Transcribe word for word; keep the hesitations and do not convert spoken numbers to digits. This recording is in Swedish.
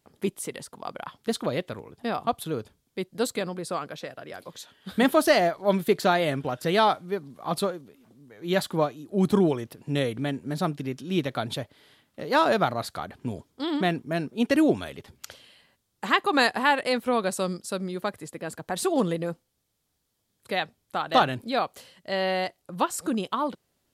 Vitsi, det skulle vara bra. Det skulle vara jätteroligt. Ja. Absolut. Då skulle jag nog bli så engagerad jag också. Men får se om vi fixar en plats. Jag, alltså, jag skulle vara otroligt nöjd, men, men samtidigt lite kanske, jag är överraskad nu. Mm. Men, men inte det omöjligt. Här kommer här är en fråga som, som ju faktiskt är ganska personlig nu. Ska jag ta den? Ta den. Ja. Eh, vad skulle ni aldrig